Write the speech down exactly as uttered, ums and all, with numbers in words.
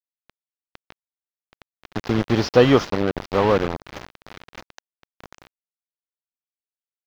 ты не перестаёшь со мной разговаривать